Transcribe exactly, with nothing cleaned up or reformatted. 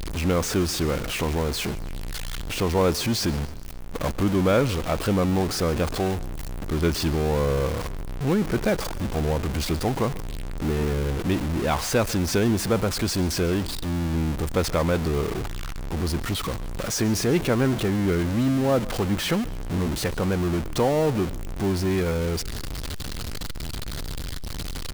Je mets un C aussi, ouais, je te rejoins là-dessus. Je te rejoins là-dessus, c'est un peu dommage. Après, maintenant que c'est un carton, peut-être qu'ils vont... Euh... Oui, peut-être. Ils prendront un peu plus le temps, quoi. Mais, mais, mais alors certes, c'est une série, mais c'est pas parce que c'est une série qu'ils ne peuvent pas se permettre de proposer plus, quoi. Bah, c'est une série quand même qui a eu euh, huit mois de production, donc il y a quand même le temps de poser... Euh...